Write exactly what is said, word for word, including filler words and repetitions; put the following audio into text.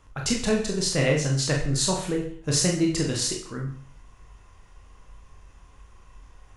I tiptoed to the stairs and, stepping softly, ascended to the sick room.